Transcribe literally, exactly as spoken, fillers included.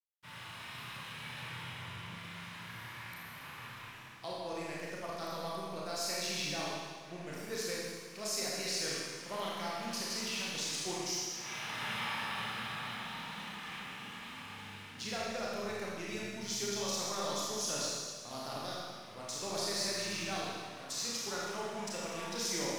El podi en aquest apartat el va completar Sergi Giral, un Mercedes-Benz classe A dièsel, que va marcar mil set-cents seixanta-sis punts. Giral i de la Torre canviarien posicions a la segona de les curses. A la tarda, el vencedor va ser Sergi Giral, amb sis-cents quaranta-nou punts de penalització